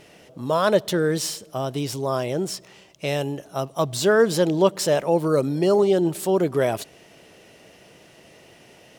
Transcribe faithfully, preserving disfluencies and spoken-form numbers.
monitors uh, these lions and uh, observes and looks at over a million photographs.